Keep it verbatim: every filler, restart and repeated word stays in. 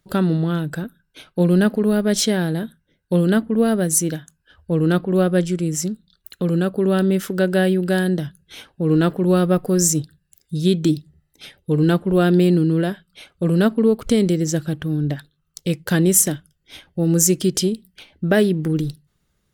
mu mwaka, olunaku lw'abakyala, olunaku lw'abazira, olunaku lw'abajulizi, olunaku lw'ameefuga ga Uganda, olunaku lw'abakozi, Yidi, olunaku lw'ameenunula, olunaku lw'okutendereza Katonda, ekkanisa, omuzikiti, Bayibuli.